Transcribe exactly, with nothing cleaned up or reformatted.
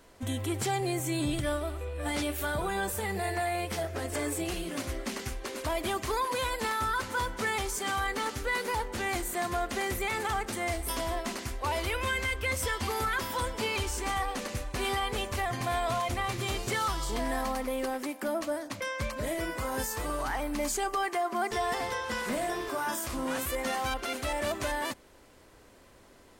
Kikichwani zero, aliyefaulu sana naye kapata zero. Majukumu yanawapa pressure, wanapenda pesa, mapenzi yanotesa. Walimu na kesho kuwafundisha, ila ni kama wanajichosha. Unawadaiwa vikoba, memko school. Waendesha boda boda, memko school. Wasela wapiga roba.